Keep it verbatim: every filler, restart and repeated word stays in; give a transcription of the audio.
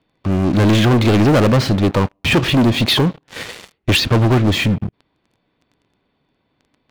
Euh, la légende d'Y Z, à la base, ça devait être un pur film de fiction. Et je sais pas pourquoi je me suis